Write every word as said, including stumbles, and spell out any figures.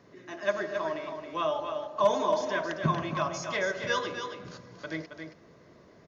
And every pony, well, almost every pony got scared Billy. I think, I think.